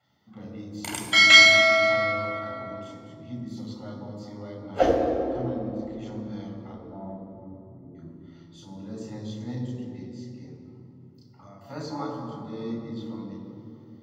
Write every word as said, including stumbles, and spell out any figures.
Press it. Hit the subscribe button right now. Turn on the notification bell and more video. So let's head straight to today's game. Uh, first match for today is from the